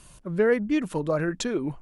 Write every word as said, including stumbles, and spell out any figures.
A very beautiful daughter, too.